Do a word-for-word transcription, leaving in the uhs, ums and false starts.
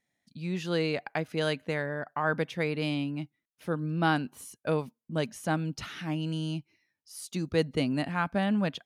Usually I feel like they're arbitrating for months of like some tiny stupid thing that happened, which